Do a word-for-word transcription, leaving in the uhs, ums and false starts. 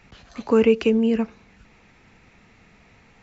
в какой реке мира